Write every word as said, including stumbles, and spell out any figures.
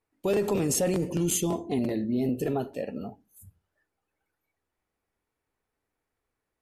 Puede comenzar incluso en el vientre materno.